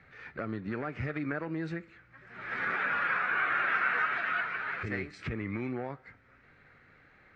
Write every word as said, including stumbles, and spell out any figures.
I mean, do you like heavy metal music? Can he, can he moonwalk?